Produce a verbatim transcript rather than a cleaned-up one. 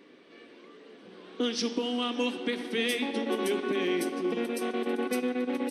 Anjo bom, amor perfeito no meu peito,